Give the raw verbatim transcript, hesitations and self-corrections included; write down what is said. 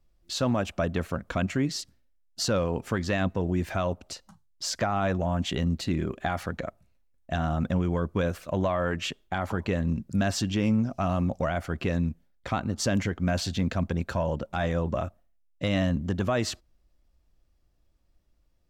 so much by different countries. So, for example, we've helped Sky launch into Africa. Um, and we work with a large African messaging um, or African continent-centric messaging company called Ioba. And the device